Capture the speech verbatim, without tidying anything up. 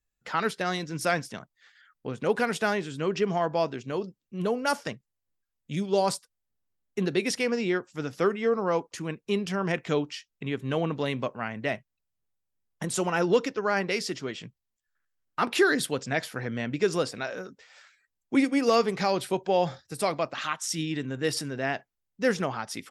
counter stallions and sign stealing. Well, there's no counter stallions. There's no Jim Harbaugh. There's no, no, nothing. You lost in the biggest game of the year for the third year in a row to an interim head coach, and you have no one to blame but Ryan Day. And so when I look at the Ryan Day situation, I'm curious what's next for him, man, because listen, I, we, we love in college football to talk about the hot seat and the this and the that. There's no hot seat